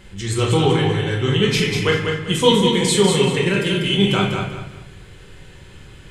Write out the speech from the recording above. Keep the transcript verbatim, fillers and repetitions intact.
Legislatore del duemilacinque, i fondi pensione integrativi in Italia